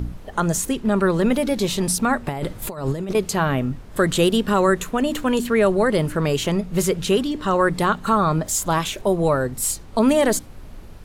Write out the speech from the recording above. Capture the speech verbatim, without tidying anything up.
on the Sleep Number limited edition smart bed for a limited time. For J D Power twenty twenty-three award information, visit j d power dot com slash awards. Only at a